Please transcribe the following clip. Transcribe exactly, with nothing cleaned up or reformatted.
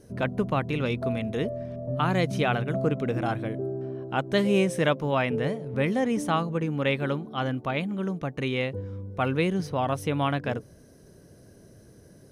கட்டுப்பாட்டில் வைக்கும் என்று ஆராய்ச்சியாளர்கள் குறிப்பிடுகிறார்கள். அத்தகைய சிறப்பு வாய்ந்த வெள்ளரி சாகுபடி முறைகளும் அதன் பயன்களும் பற்றிய பல்வேறு சுவாரஸ்யமான கருத்து